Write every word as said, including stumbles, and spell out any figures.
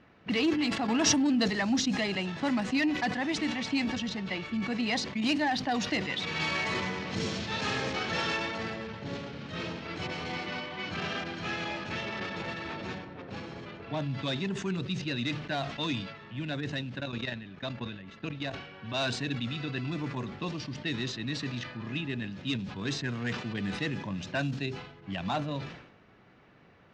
Increíble y fabuloso mundo de la música y la información a través de trescientos sesenta y cinco días llega hasta ustedes. Cuanto ayer fue noticia directa, hoy, y una vez ha entrado ya en el campo de la historia, va a ser vivido de nuevo por todos ustedes en ese discurrir en el tiempo, ese rejuvenecer constante llamado